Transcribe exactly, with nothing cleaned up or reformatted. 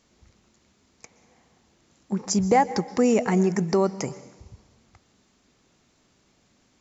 у тебя тупые анекдоты